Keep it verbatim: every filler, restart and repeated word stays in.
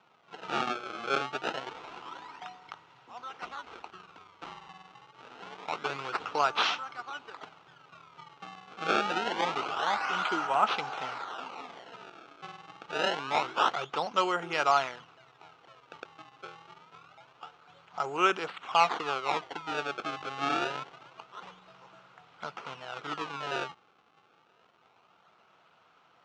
I'll in with clutch. Off into Washington. I don't know where he had iron. I would, if possible, like to be able to do. Okay, now he didn't have